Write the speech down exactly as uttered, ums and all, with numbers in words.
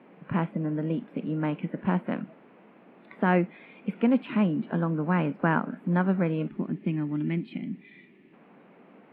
person and the leaps that you make as a person. So it's going to change along the way as well. That's another really important thing I want to mention.